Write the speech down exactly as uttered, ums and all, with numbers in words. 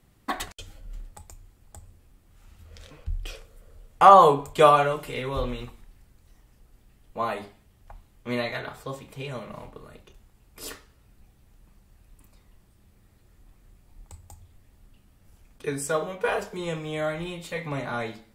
Oh god, okay, well I mean, why? I mean I got a fluffy tail and all, but like, can someone pass me a mirror? I need to check my eye.